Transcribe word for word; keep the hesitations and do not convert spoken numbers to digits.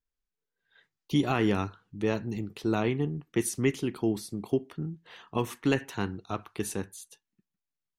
Die Eier werden in kleinen bis mittelgroßen Gruppen auf Blättern abgesetzt.